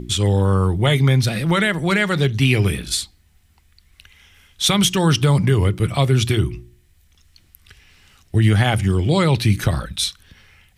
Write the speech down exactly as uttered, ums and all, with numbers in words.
or Wegmans, whatever, whatever the deal is. Some stores don't do it, but others do, where you have your loyalty cards.